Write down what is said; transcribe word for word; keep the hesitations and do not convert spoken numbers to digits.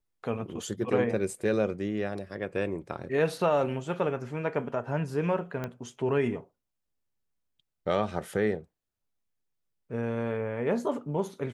كانت موسيقى أسطورية. انترستيلر دي يعني حاجة تاني انت عارف. يسا الموسيقى اللي كانت في الفيلم ده كانت بتاعت هانز زيمر، كانت أسطورية. اه حرفيا. آه، يسا بص،